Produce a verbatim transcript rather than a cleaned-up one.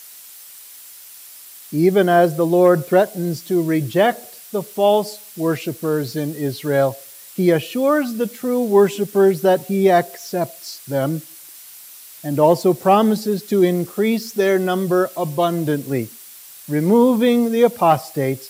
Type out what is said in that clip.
Even as the Lord threatens to reject the false worshipers in Israel, He assures the true worshipers that He accepts them, and also promises to increase their number abundantly, removing the apostates